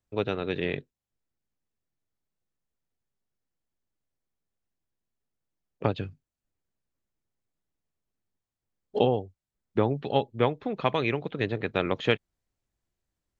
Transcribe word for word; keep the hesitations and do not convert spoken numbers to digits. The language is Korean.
거잖아, 그지? 맞아. 어, 명품, 어, 명품 가방 이런 것도 괜찮겠다. 럭셔리.